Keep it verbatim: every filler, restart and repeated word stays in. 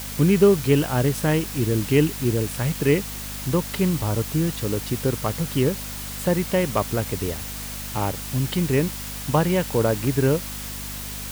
ᱩᱱᱤ ᱫᱚ ᱜᱮᱞᱟᱨᱮᱥᱟᱭ ᱤᱨᱟᱹᱞᱜᱮᱞ ᱤᱨᱟᱹᱞ ᱥᱟᱹᱦᱤᱛ ᱨᱮ ᱫᱚᱠᱠᱷᱤᱱ ᱵᱷᱟᱨᱚᱛᱤᱭᱚ ᱪᱚᱞᱚᱛᱪᱤᱛᱟᱹᱨ ᱯᱟᱴᱷᱚᱠᱤᱭᱟᱹ ᱥᱚᱨᱤᱛᱟᱭ ᱵᱟᱯᱞᱟ ᱠᱮᱫᱮᱭᱟ ᱟᱨ ᱩᱱᱠᱤᱱ ᱨᱮᱱ ᱵᱟᱨᱭᱟ ᱠᱚᱲᱟ ᱜᱤᱫᱽᱨᱟᱹ